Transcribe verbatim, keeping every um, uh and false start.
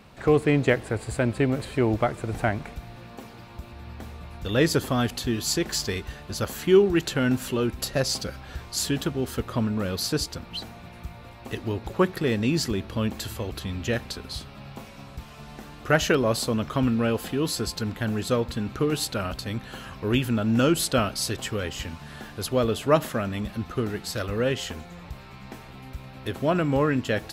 Cause the injector to send too much fuel back to the tank. The Laser five two sixty is a fuel return flow tester suitable for common rail systems. It will quickly and easily point to faulty injectors. Pressure loss on a common rail fuel system can result in poor starting or even a no start situation, as well as rough running and poor acceleration. If one or more injectors